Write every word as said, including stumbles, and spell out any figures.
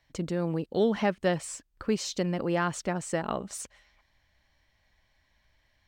to do. And we all have this question that we ask ourselves.